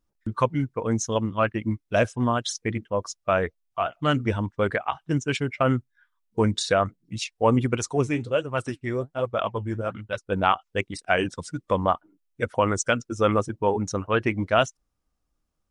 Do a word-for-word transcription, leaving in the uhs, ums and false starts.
Willkommen bei unserem heutigen Live-Format Spedi Talks bei Partnern. Wir haben Folge acht inzwischen schon und ja, ich freue mich über das große Interesse, was ich gehört habe, aber wir werden das nachträglich allen verfügbar machen. Wir freuen uns ganz besonders über unseren heutigen Gast.